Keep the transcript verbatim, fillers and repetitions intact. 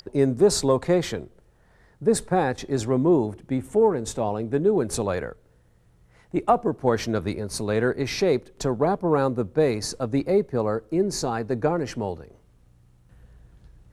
in this location. This patch is removed before installing the new insulator. The upper portion of the insulator is shaped to wrap around the base of the A-pillar inside the garnish molding.